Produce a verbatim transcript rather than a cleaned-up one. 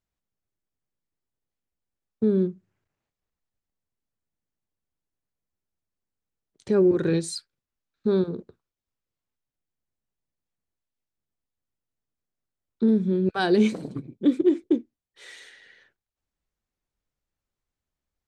Mm, te aburres. Mm, ujú, vale.